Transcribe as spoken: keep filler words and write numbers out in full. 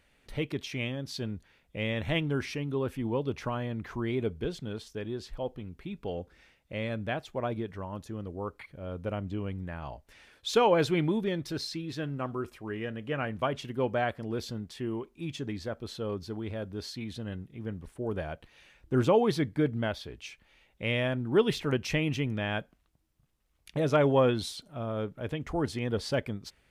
take a chance and, and hang their shingle, if you will, to try and create a business that is helping people. And that's what I get drawn to in the work uh, that I'm doing now. So as we move into season number three, and again, I invite you to go back and listen to each of these episodes that we had this season and even before that, there's always a good message. And really started changing that as I was, uh, I think, towards the end of second